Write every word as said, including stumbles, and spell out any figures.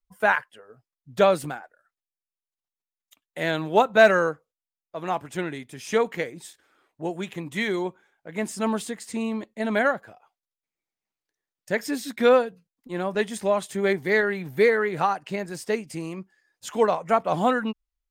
factor does matter. And what better of an opportunity to showcase what we can do against the number six team in America. Texas is good. You know, they just lost to a very, very hot Kansas State team, scored, dropped one hundred